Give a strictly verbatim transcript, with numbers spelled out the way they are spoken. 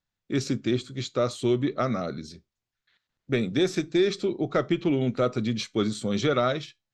esse texto que está sob análise. Bem, desse texto, o capítulo um trata de disposições gerais,